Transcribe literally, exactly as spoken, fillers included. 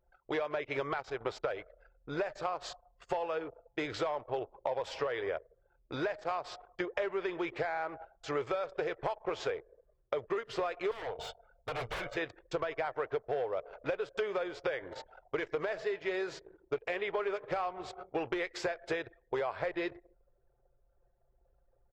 we are making a massive mistake. Let us follow the example of Australia. Let us do everything we can to reverse the hypocrisy of groups like yours that have voted to make Africa poorer. Let us do those things. But if the message is that anybody that comes will be accepted, we are headed